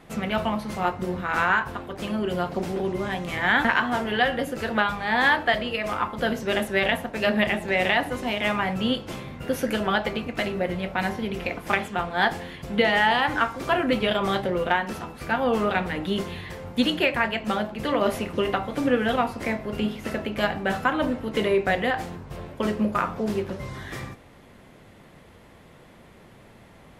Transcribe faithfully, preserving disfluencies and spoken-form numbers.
Sebenarnya aku langsung sholat duha, takutnya udah gak keburu duhanya. Nah, alhamdulillah udah seger banget. Tadi emang aku tuh habis beres-beres tapi gak beres-beres, terus akhirnya mandi. Tuh seger banget, tadi tadi badannya panas tuh jadi kayak fresh banget. Dan aku kan udah jarang banget luluran, terus aku sekarang luluran lagi. Jadi kayak kaget banget gitu loh, si kulit aku tuh bener-bener langsung kayak putih seketika, bahkan lebih putih daripada kulit muka aku gitu.